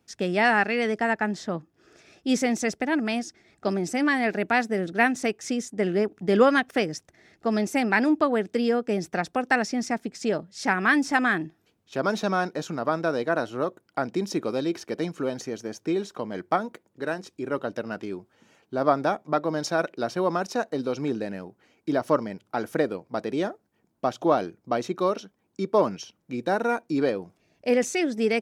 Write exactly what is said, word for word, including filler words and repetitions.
és que hi ha darrere de cada cançó. I sense esperar més, comencem amb el repàs dels grans èxits de l'O M A C Fest. Comencem amb un power trio que ens transporta a la ciència-ficció, Shaman Shaman. Shaman Shaman és una banda de garage rock antin-psicodèlics que té influències d'estils com el punk, grunge i rock alternatiu. La banda va començar la seva marxa el dos mil dinou i la formen Alfredo, bateria, Pasqual, baix i cors, i Pons, guitarra i veu. Els seus directes